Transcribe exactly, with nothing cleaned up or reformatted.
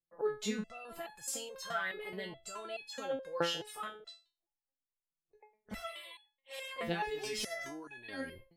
or do both at the same time and then donate to an abortion fund. That is extraordinary.